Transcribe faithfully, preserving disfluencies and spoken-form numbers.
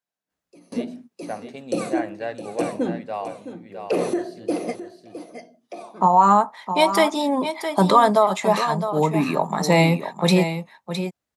诶，想听你一下你在国外遇到遇到的事情的事情。好啊，因为最近很多人都有去韩国旅游嘛，所以我其实我其实